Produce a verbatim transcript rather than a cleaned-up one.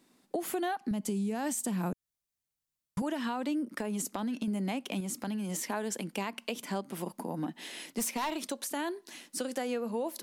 Oefenen met de juiste houding. Goede houding kan je spanning in de nek en je spanning in je schouders en kaak echt helpen voorkomen. Dus ga rechtop staan. Zorg dat je hoofd